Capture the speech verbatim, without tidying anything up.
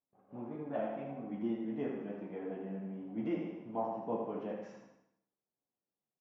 moving back, I think we did we did a project together, didn't we? We did multiple projects.